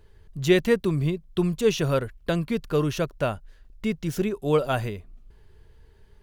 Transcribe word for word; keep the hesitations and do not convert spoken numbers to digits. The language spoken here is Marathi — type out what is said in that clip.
जेथे तुम्ही तुमचे शहर टंकीत करू शकता ती तिसरी ओळ आहे.